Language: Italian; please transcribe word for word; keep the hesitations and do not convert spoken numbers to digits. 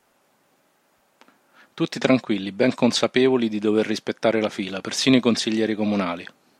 Tutti tranquilli, ben consapevoli di dover rispettare la fila, persino i consiglieri comunali.